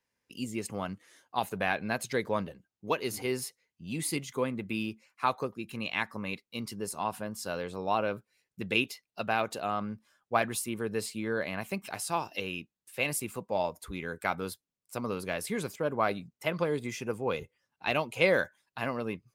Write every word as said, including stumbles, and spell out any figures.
easiest one off the bat, and that's Drake London. What is his usage going to be? How quickly can he acclimate into this offense? Uh, there's a lot of debate about um, wide receiver this year, and I think I saw a fantasy football tweeter got those some of those guys. Here's a thread why you, ten players you should avoid. I don't care. I don't really